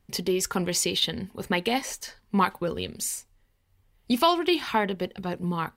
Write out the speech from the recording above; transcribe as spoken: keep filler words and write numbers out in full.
today's conversation with my guest, Mark Williams. You've already heard a bit about Mark